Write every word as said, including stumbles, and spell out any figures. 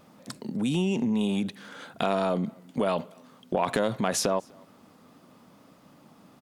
We need, um, well, Waka, myself,